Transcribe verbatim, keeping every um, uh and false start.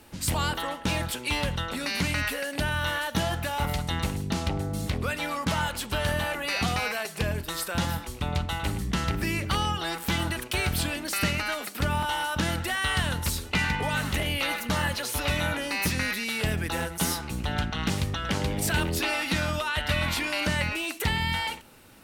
Smile from ear to ear, you drink another duff when you're about to bury all that dirty stuff. The only thing that keeps you in a state of providence, one day it might just turn into the evidence. It's up to you.